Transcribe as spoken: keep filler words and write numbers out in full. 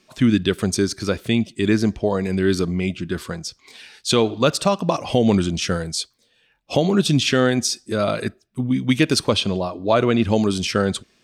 through the differences because I think it is important and there is a major difference. So let's talk about homeowners insurance. Homeowners insurance, uh, it, we, we get this question a lot. Why do I need homeowners insurance?